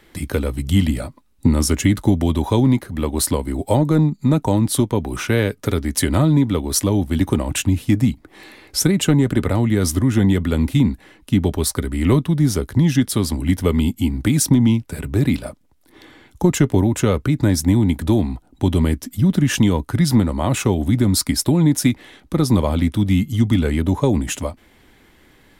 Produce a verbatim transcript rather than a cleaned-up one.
Tekala vigilija. Na začetku bo duhovnik blagoslovil ogenj, na koncu pa bo še tradicionalni blagoslov velikonočnih jedi. Srečanje pripravlja Združenje Blankin, ki bo poskrbelo tudi za knjižico z molitvami in pesmimi ter berila. Kot še poroča petnajstdnevnik Dom, bodo med jutrišnjo krizmeno mašo v Videmski stolnici praznovali tudi jubileje duhovništva.